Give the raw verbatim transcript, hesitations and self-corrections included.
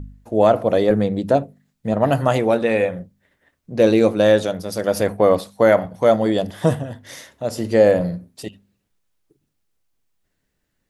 jugar, por ahí él me invita. Mi hermano es más igual de, de League of Legends, esa clase de juegos. Juega, juega muy bien. Así que sí.